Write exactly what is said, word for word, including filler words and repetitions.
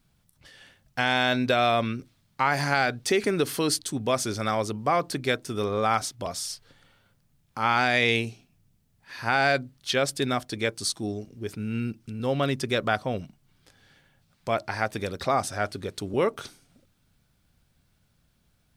And um, I had taken the first two buses, and I was about to get to the last bus. I had just enough to get to school with n- no money to get back home. But I had to get a class. I had to get to work.